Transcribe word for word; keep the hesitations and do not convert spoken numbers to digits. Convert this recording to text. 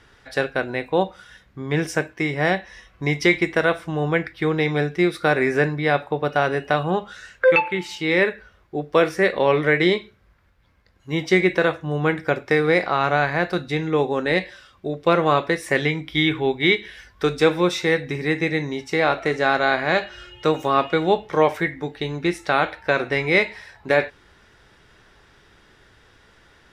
Capture करने को मिल सकती है। नीचे की तरफ मूवमेंट क्यों नहीं मिलती उसका रीज़न भी आपको बता देता हूँ, क्योंकि शेयर ऊपर से ऑलरेडी नीचे की तरफ मूवमेंट करते हुए आ रहा है। तो जिन लोगों ने ऊपर वहाँ पे सेलिंग की होगी, तो जब वो शेयर धीरे धीरे नीचे आते जा रहा है तो वहाँ पे वो प्रॉफिट बुकिंग भी स्टार्ट कर देंगे। दैट